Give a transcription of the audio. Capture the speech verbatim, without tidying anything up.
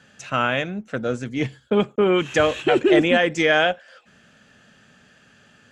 time, for those of you who don't have any idea